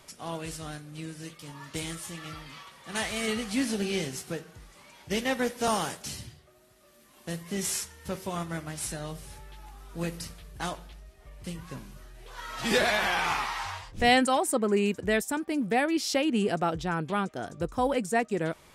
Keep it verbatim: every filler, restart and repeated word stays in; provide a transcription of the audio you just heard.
always on music and dancing, and and, I, and it usually is, but they never thought that this performer, myself, would outthink them. Yeah! Fans also believe there's something very shady about John Branca, the co-executor